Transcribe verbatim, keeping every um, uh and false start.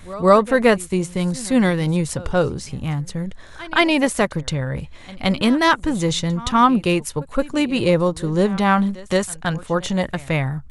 "World forgets these things sooner than you suppose," he answered. "I need a secretary, and in that position Tom Gates will quickly be able to live down this unfortunate affair."